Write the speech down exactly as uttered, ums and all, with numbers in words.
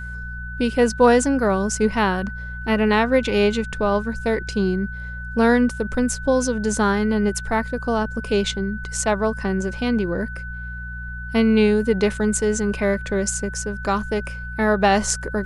because boys and girls who had, at an average age of twelve or thirteen, learned the principles of design and its practical application to several kinds of handiwork, and knew the differences and characteristics of Gothic, Arabesque, or